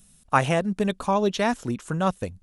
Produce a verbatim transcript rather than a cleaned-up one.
I hadn't been a college athlete for nothing.